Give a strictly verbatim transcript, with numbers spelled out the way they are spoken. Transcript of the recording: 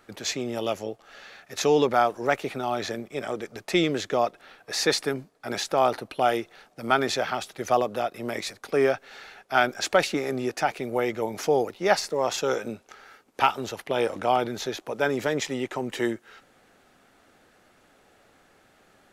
at the senior level. It's all about recognizing, you know, that the team has got a system and a style to play. The manager has to develop that. He makes it clear, and especially in the attacking way going forward. Yes, there are certain patterns of play or guidances, but then eventually you come to